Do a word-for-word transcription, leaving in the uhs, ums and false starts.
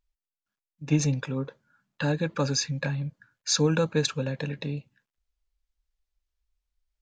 These include target processing time, solder-based volatility,